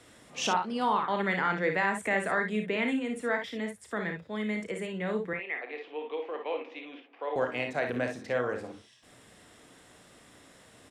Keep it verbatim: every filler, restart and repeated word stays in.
Shot in the arm. Alderman Andre Vasquez argued banning insurrectionists from employment is a no-brainer. I guess we'll go for a vote and see who's pro or anti-domestic terrorism.